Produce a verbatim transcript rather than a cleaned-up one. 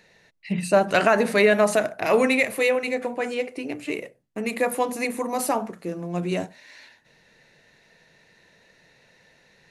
Exato. A rádio foi a nossa, a única, foi a única companhia que tínhamos, e a única fonte de informação, porque não havia.